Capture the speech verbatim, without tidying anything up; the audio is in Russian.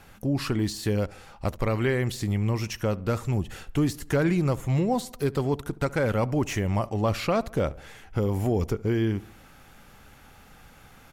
кушались, отправляемся немножечко отдохнуть. То есть Калинов мост – это вот такая рабочая лошадка, вот.